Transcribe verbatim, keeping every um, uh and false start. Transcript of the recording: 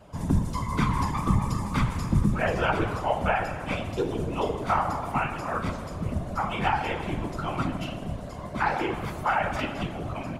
That's not the call back. Ain't doing no problem finding her. I mean, I had people coming to me. I had five, ten people coming to me.